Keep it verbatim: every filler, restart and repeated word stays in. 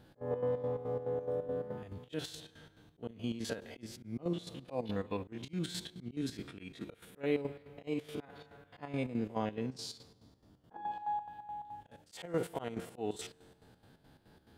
And just when he's at his most vulnerable, reduced musically to a frail A-flat hanging in the violins, a terrifying false